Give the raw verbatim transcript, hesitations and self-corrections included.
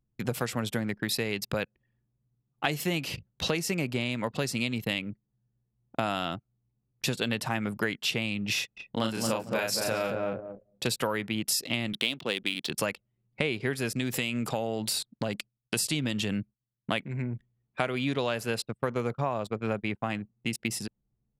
the first one was during the Crusades, but I think placing a game or placing anything uh, just in a time of great change lends itself best uh, to story beats and gameplay beats. It's like, hey, here's this new thing called like the Steam engine. Like, mm-hmm. how do we utilize this to further the cause? Whether that be find these pieces